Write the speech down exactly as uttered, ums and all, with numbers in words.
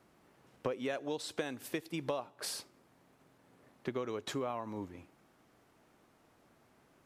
but yet we'll spend fifty bucks to go to a two-hour movie.